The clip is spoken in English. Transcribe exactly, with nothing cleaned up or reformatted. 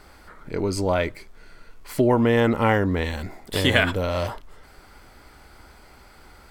It was like four-man Iron Man. And, yeah. Uh,